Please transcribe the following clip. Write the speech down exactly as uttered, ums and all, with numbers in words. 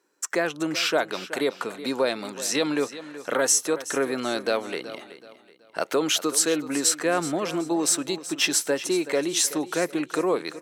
С каждым шагом, крепко вбиваемым в землю, растет кровяное давление. О том, что цель близка, можно было судить по частоте и количеству капель крови,